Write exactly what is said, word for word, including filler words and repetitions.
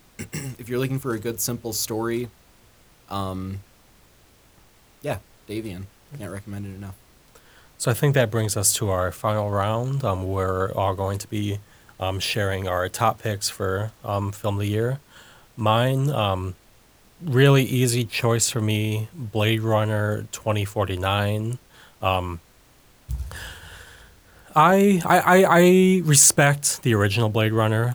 if you're looking for a good, simple story, um, yeah, Davian. Can't recommend it enough. So I think that brings us to our final round. Um, we're all going to be um, sharing our top picks for um, Film of the Year. Mine, um, really easy choice for me, Blade Runner twenty forty-nine. Um, I, I I respect the original Blade Runner.